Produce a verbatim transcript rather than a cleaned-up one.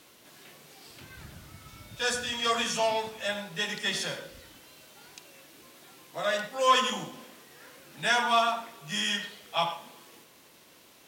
testing your resolve and dedication. But I implore you, never give up.